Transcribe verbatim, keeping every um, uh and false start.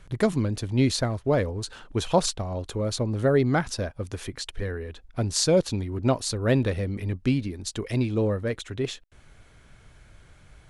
The government of New South Wales was hostile to us on the very matter of the fixed period, and certainly would not surrender him in obedience to any law of extradition.